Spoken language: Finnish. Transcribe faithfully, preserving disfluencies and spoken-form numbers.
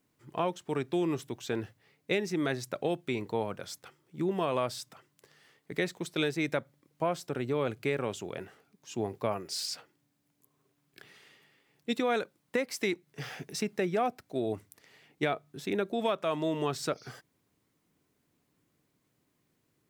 Augsburg-tunnustuksen ensimmäisestä opinkohdasta, Jumalasta. Ja keskustelen siitä pastori Joel Kerosuen suon kanssa. Nyt Joel, teksti sitten jatkuu ja siinä kuvataan muun muassa